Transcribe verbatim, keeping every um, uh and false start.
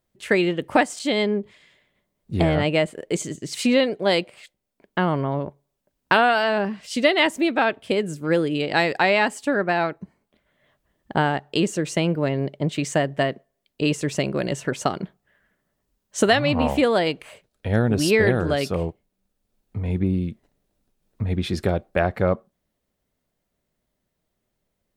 traded a question. Yeah. And I guess it's, she didn't like, I don't know. Uh, she didn't ask me about kids, really. I, I asked her about uh, Acer Sanguine, and she said that Acer Sanguine is her son. So that oh. made me feel like Aaron is weird. Spare, like, so maybe, maybe she's got backup